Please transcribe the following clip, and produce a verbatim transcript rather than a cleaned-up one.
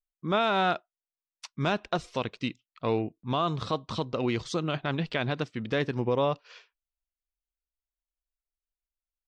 ما ما تأثر كتير أو ما انخض خض قوية، خصوصا إنه إحنا عم نحكي عن هدف في بداية المباراة